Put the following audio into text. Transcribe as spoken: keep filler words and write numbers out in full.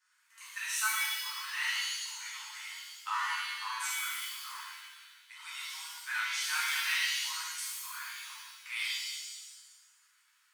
interessante come lei, come lui, ha un suo libro. E quindi tu, per avvicinarti a lei,